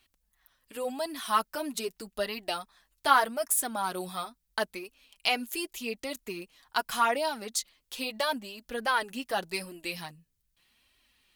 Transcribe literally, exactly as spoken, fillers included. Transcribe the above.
Roman ਹਾਕਮ ਜੇਤੂ ਪਰੇਡਾਂ, ਧਾਰਮਿਕ ਸਮਾਰੋਹਾਂ ਅਤੇ ਐਂਫੀਥੀਏਟਰ ਤੇ ਅਖਾੜਿਆਂ ਵਿੱਚ ਖੇਡਾਂ ਦੀ ਪ੍ਰਧਾਨਗੀ ਕਰਦੇ ਹੁੰਦੇ ਹਨ।